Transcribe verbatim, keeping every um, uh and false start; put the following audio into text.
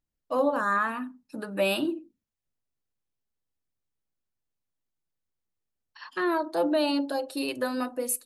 Olá, tudo bem? Ah, eu tô bem, eu tô aqui dando uma pesquisa.